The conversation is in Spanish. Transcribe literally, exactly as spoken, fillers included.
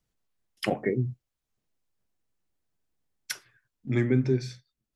Ok. No inventes.